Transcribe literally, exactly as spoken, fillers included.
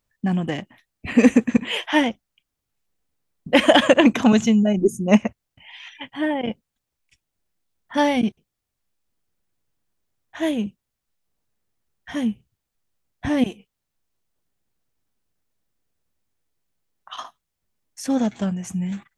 なので、はい。かもしんないですね。はい。はい。はい。はい。はい。あ、そうだったんですね。